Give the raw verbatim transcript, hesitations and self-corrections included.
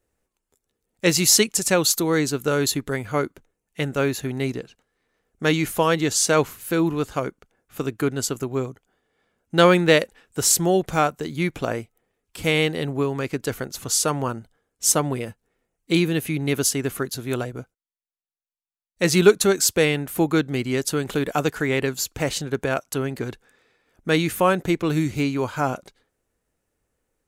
As you seek to tell stories of those who bring hope and those who need it, may you find yourself filled with hope for the goodness of the world, knowing that the small part that you play can and will make a difference for someone, somewhere, even if you never see the fruits of your labour. As you look to expand For Good Media to include other creatives passionate about doing good, may you find people who hear your heart.